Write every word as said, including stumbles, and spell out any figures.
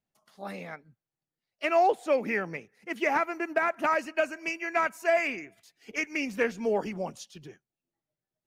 plan. And also hear me. If you haven't been baptized, it doesn't mean you're not saved. It means there's more he wants to do.